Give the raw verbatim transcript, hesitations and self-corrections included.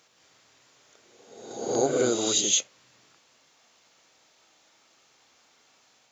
добрый русич